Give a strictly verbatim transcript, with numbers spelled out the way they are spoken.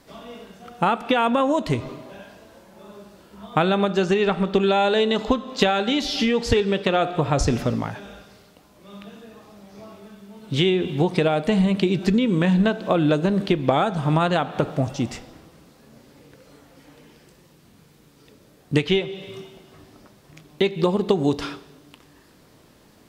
आपके आबा वो थे। अल्लामा जज़री रहमतुल्लाह अलैह ने ख़ुद चालीस शयूख से इल्म क़िराअत को हासिल फरमाया। ये वो क़िराअतें हैं कि इतनी मेहनत और लगन के बाद हमारे आप तक पहुँची थी। देखिए, एक दौर तो वो था